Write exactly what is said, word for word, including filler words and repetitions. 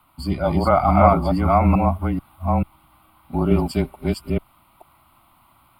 abura amazi yo kunywa uretse kwesite